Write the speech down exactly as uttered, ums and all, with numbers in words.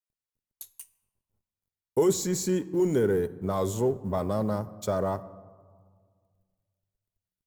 Osisi unere na-azụ banana chara.